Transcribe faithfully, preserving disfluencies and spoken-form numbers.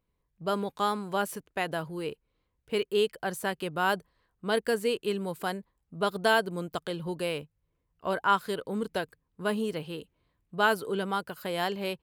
بمقام واسط پیدا ہوئے پھر ایک عرصہ کے بعد مرکزِ علم وفن بغداد منتقل ہو گئے اور آخر عمر تک وہیں رہے بعض علماء کا خیال ہے